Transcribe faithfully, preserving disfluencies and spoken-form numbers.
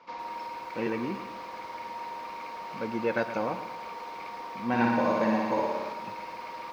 Sekali lagi, bagi dia rata. Mana nampak apa yang nampak?